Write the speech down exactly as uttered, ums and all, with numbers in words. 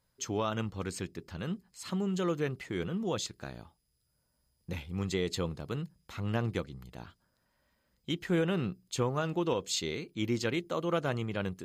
좋아하는 버릇을 뜻하는 삼음절로 된 표현은 무엇일까요? 네, 이 문제의 정답은 방랑벽입니다. 이 표현은 정한 곳 없이 이리저리 떠돌아다님이라는